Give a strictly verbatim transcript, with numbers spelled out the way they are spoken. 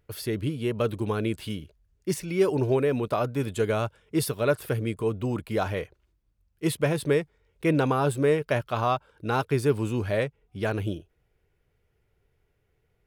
سے بھی یہ بدگمانی تھی اس لیے انہوں نے متعدد جگہ اس غلط فہمی کو دور کیا ہے اس بحث میں کہ نماز میں قہقہہ ناقض وضو ہے یا نہیں۔